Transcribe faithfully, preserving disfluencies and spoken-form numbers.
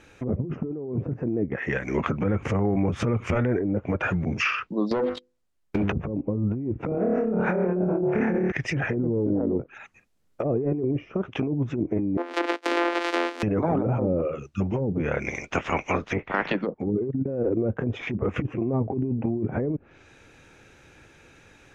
ما بحبوش لانه هو مسلسل ناجح يعني، واخد بالك، فهو موصلك فعلا انك ما تحبوش بالظبط، انت فاهم قصدي. فحاجه في حاجات كتير حلوه و... اه يعني مش شرط نجزم ان هي كلها ضباب يعني، انت فاهم قصدي، والا ما كانش يبقى فيه صناع جدد والحياه